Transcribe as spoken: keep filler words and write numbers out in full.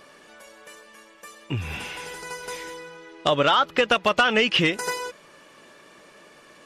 अब रात के तो पता नहीं खे,